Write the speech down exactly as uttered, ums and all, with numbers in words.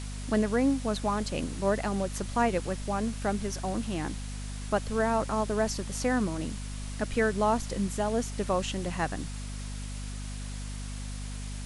When the ring was wanting, Lord Elmwood supplied it with one from his own hand, but throughout all the rest of the ceremony appeared lost in zealous devotion to heaven.